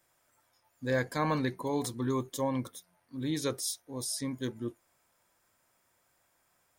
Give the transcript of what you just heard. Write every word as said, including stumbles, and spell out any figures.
They are commonly called blue-tongued lizards or simply blue.